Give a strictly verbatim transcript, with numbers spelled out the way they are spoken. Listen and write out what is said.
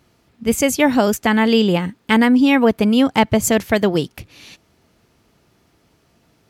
This is your host, Ana Lilia, and I'm here with a new episode for the week.